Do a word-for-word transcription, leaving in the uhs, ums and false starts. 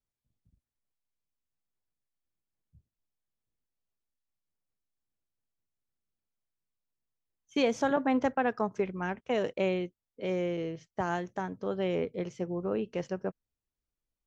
Sí, es solamente para confirmar que eh, eh, está al tanto del seguro y qué es lo que...